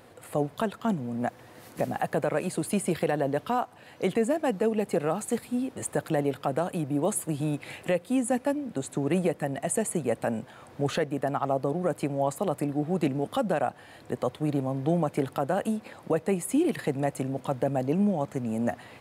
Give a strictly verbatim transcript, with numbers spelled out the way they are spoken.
فوق القانون. كما أكد الرئيس السيسي خلال اللقاء التزام الدولة الراسخ باستقلال القضاء بوصفه ركيزة دستورية أساسية، مشددا على ضرورة مواصلة الجهود المقدرة لتطوير منظومة القضاء وتيسير الخدمات المقدمة للمواطنين